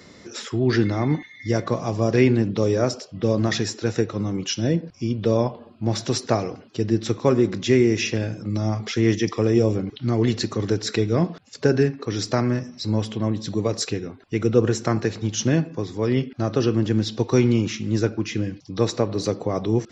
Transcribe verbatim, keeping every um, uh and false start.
służy nam jako awaryjny dojazd do naszej strefy ekonomicznej i do Mostostalu. Kiedy cokolwiek dzieje się na przejeździe kolejowym na ulicy Kordeckiego, wtedy korzystamy z mostu na ulicy Głowackiego. Jego dobry stan techniczny pozwoli na to, że będziemy spokojniejsi, nie zakłócimy dostaw do zakładów,